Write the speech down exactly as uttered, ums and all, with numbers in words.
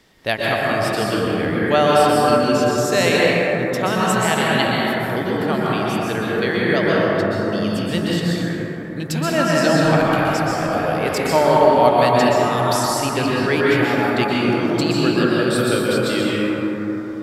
That company is still doing very well, so needless to say, the ton has had a knack for building companies that are very relevant to the needs of industry. Natan has his own podcast, by the way. It's called Augmented Ops. He does a great job digging deeper than most folks do.